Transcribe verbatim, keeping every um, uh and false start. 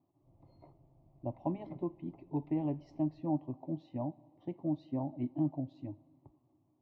La première topique opère la distinction entre conscient, préconscient et inconscient.